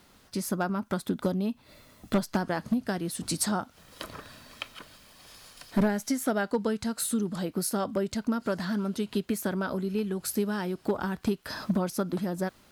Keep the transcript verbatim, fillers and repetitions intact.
राज्य सभामा प्रस्तुत गर्ने प्रस्ताव राख्ने कार्यसूची छ। राष्ट्रिय सभाको बैठक शुरू भएको छ। बैठकमा प्रधानमन्त्री केपी शर्मा ओलीले लोकसेवा आयोगको आर्थिक वर्ष दुई हजार